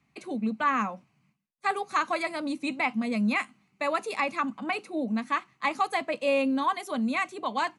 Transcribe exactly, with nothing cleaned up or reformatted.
ไม่ถูกหรือเปล่าถ้าลูกค้าเขายังจะมีฟีดแบ็กมาอย่างเงี้ยแปลว่าที่ไอทำไม่ถูกนะคะไอเข้าใจไปเองเนาะในส่วนเนี้ยที่บอกว่า